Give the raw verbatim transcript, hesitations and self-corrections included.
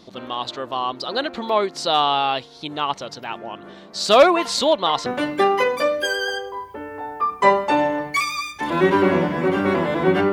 Elven Master of Arms. I'm going to promote uh, Hinata to that one. So it's Swordmaster.